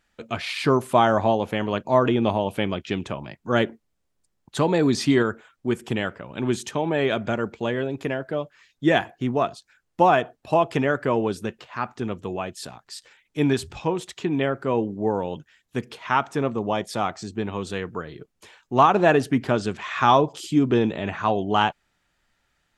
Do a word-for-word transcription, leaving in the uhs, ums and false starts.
a surefire Hall of Famer, like already in the Hall of Fame, like Jim Thome, right? Thome was here with Konerko. And was Thome a better player than Konerko? Yeah, he was. But Paul Konerko was the captain of the White Sox. In this post-Konerko world, the captain of the White Sox has been Jose Abreu. A lot of that is because of how Cuban and how Latin